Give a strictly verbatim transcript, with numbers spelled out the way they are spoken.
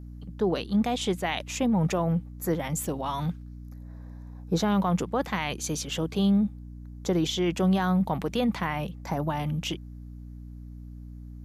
杜伟应该是在睡梦中自然死亡。以上央广主播台，谢谢收听，这里是中央广播电台台湾之音。